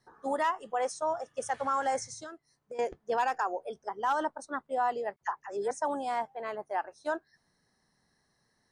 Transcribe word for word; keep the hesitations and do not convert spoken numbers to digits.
y por eso es que se ha tomado la decisión de llevar a cabo el traslado de las personas privadas de libertad a diversas unidades penales de la región